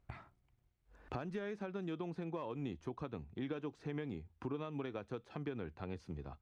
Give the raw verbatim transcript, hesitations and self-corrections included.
반지하에 살던 여동생과 언니, 조카 등 일가족 세 명이 불어난 물에 갇혀 참변을 당했습니다.